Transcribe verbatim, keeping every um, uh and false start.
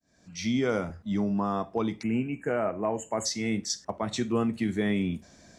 dia em uma policlínica, lá os pacientes, a partir do ano que vem,